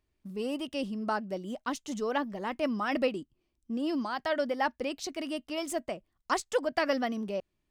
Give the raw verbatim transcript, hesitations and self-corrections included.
ವೇದಿಕೆ ಹಿಂಭಾಗ್ದಲ್ಲಿ ಅಷ್ಟ್ ಜೋರಾಗ್ ಗಲಾಟೆ ಮಾಡ್ಬೇಡಿ. ನೀವ್ ಮಾತಾಡೋದೆಲ್ಲ ಪ್ರೇಕ್ಷಕರಿಗೆ ಕೇಳ್ಸತ್ತೆ, ಅಷ್ಟೂ ಗೊತ್ತಾಗಲ್ವಾ ನಿಮ್ಗೆ?